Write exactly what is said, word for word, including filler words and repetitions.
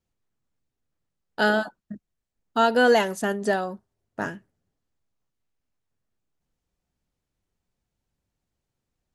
呃，花个两三周吧。